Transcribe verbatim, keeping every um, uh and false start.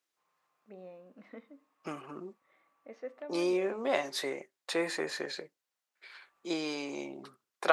Bien. Ujú. Eso está muy Y bien. bien, sí, sí, sí, sí, sí. Y